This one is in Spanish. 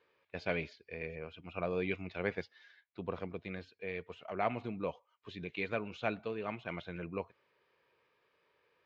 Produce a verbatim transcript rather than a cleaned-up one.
Ya sabéis, eh, os hemos hablado de ellos muchas veces. Tú, por ejemplo, tienes, eh, pues hablábamos de un blog. Pues si le quieres dar un salto, digamos, además en el blog